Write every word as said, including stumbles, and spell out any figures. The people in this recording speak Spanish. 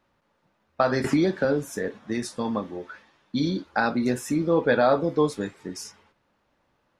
Padecía cáncer de estómago y había sido operado dos veces.